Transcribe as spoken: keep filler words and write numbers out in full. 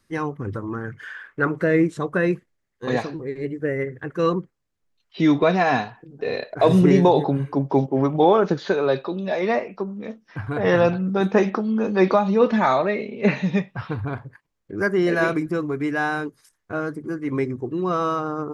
nhau khoảng tầm à, năm cây sáu cây. Ôi Đấy, xong da, rồi đi về ăn cơm. hiu quá nha. Để ông đi bộ cùng cùng cùng cùng với bố là thực sự là cũng ấy đấy, cũng đây là tôi thấy cũng người con hiếu thảo đấy. Thực ra thì Tại là vì bình thường, bởi vì là ờ, thực ra thì mình cũng ờ,